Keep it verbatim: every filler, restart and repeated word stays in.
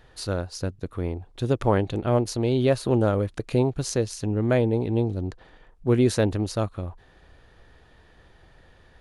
sir, said the Queen. To the point, and answer me yes or no. If the king persists in remaining in England, will you send him succour?